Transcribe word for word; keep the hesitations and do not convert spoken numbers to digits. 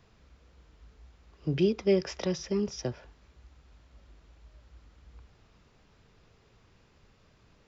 битва экстрасенсов.